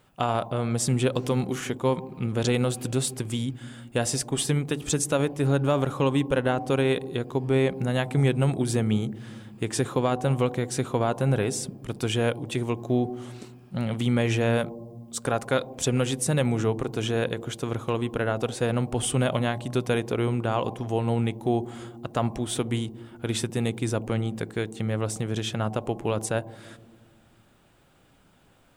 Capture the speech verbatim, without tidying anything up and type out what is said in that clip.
A myslím, že o tom už jako veřejnost dost ví. Já si zkusím teď představit tyhle dva vrcholový predátory jakoby na nějakém jednom území, jak se chová ten vlk, jak se chová ten rys, protože u těch vlků víme, že zkrátka přemnožit se nemůžou, protože jakožto vrcholový predátor se jenom posune o nějaký to teritorium dál, o tu volnou niku a tam působí, a když se ty niky zaplní, tak tím je vlastně vyřešená ta populace.